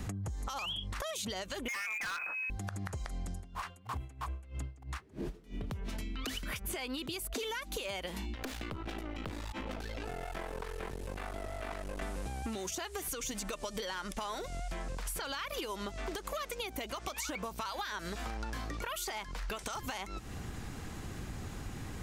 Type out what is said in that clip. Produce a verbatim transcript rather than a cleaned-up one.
O, to źle wygląda. Chcę niebieski lakier. Muszę wysuszyć go pod lampą. Solarium! Dokładnie tego potrzebowałam. Proszę, gotowe.